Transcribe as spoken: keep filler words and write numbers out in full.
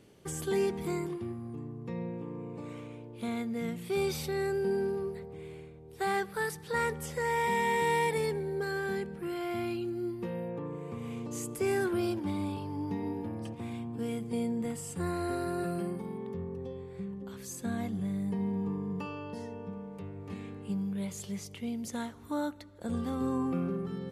Sleeping, and a vision that was planted in my brain still remains within the sound of silence. In restless dreams I walked alone.